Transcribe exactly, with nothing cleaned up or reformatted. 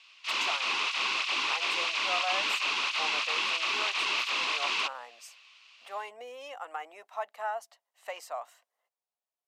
China. I'm Jane Perlez, former Beijing bureau chief for the New York Times. Join me on my new podcast, Face Off.